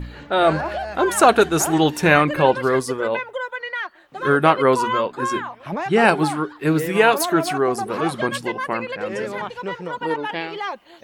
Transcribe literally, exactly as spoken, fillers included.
Um, I'm stopped at this little town called Roosevelt. Or not Roosevelt, is it? Yeah, it was it was the outskirts of Roosevelt. There's a bunch of little farm towns in there. Little town.